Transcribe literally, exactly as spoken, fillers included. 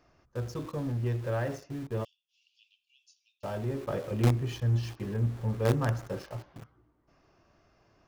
Dazu kommen je drei silberne Medaillen bei Olympischen Spielen und Weltmeisterschaften.